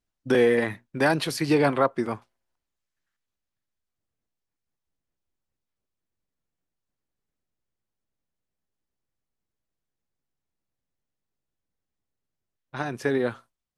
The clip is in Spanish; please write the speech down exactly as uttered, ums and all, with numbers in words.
De, de ancho sí llegan rápido. Ah, en serio.